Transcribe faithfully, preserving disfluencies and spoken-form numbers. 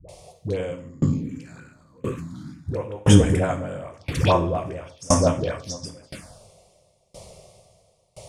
Det, jag också mycket här med att alla vet, sen vet man inte mycket.